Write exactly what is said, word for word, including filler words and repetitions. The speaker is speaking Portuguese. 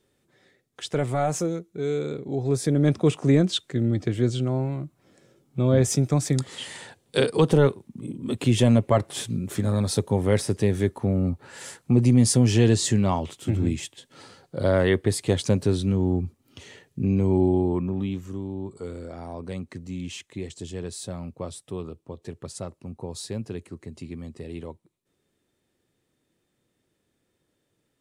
que extravasa uh, o relacionamento com os clientes, que muitas vezes não, não é assim tão simples. Uh, outra, aqui já na parte final da nossa conversa, tem a ver com uma dimensão geracional de tudo uhum. isto. Uh, eu penso que às tantas no, no, no livro uh, há alguém que diz que esta geração quase toda pode ter passado por um call center, aquilo que antigamente era ir ao